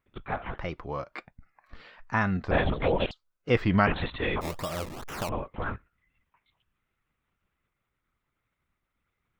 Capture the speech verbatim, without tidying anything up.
at the paperwork. And uh, if you manage to, I've got a follow-up plan.